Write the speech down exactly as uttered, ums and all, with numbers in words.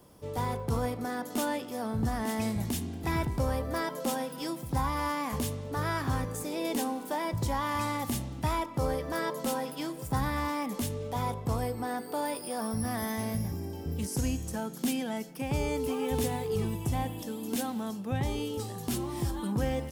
Bad boy, my boy, you're mine. Bad boy, my boy, you fly. My heart's in overdrive. Bad boy, my boy, you fine. Bad boy, my boy, you're mine. You sweet talk me like candy. I've got you tattooed on my brain. When we're